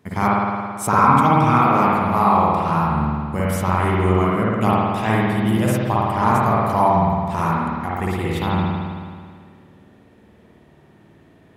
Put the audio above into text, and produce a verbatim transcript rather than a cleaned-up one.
นะครับสามช่องทางหลักของเราทางเว็บไซต์ ดับเบิลยู ดับเบิลยู ดับเบิลยู ดอท ไทย พี บี เอส พอดแคสต์ ดอท คอม ทางแอปพลิเคชัน